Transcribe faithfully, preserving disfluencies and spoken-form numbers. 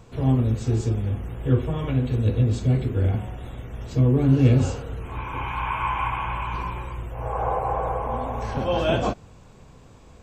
prominences in the, they're prominent in the, in the spectrograph. So I'll run this. Oh, that's